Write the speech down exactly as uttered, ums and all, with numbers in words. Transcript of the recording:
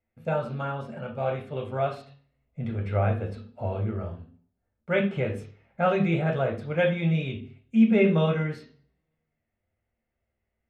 a thousand miles and a body full of rust into a drive that's all your own. Brake kits, L E D headlights, whatever you need, eBay Motors.